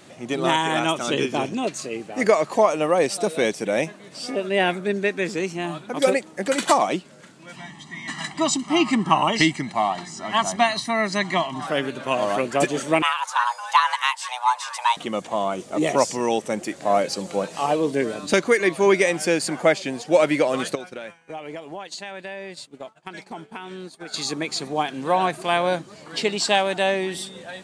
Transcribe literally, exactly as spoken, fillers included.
You didn't nah, like it last not time, too did bad, you? Not too bad. You've got a, quite an array of stuff here today. Certainly have. I've been a bit busy, yeah. Have you got any, have got any pie? Got some pecan pies. Pecan pies, okay. That's about as far as I got, I'm afraid, with the pie right. front. I just run out of time. Dan actually wants you to make him a pie, a yes. proper authentic pie at some point. I will do that. So quickly, before we get into some questions, what have you got on your stall today? Right, we've got the white sourdoughs, we've got panda compounds, which is a mix of white and rye flour, chilli sourdoughs,